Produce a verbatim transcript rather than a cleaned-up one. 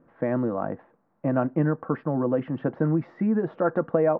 family life and on interpersonal relationships. And we see this start to play out